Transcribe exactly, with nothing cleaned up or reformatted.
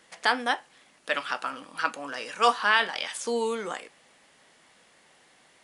estándar, pero en Japón, en Japón lo hay roja, lo hay azul, lo hay